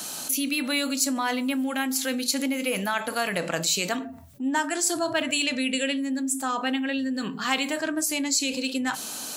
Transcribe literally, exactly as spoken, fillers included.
C B ഉപയോഗിച്ച് മാലിന്യം മൂടാൻ ശ്രമിച്ചതിനെതിരെ നാട്ടുകാരുടെ പ്രതിഷേധം. നഗരസഭാ പരിധിയിലെ വീടുകളിൽ നിന്നും സ്ഥാപനങ്ങളിൽ നിന്നും ഹരിതകർമ്മസേന ശേഖരിക്കുന്ന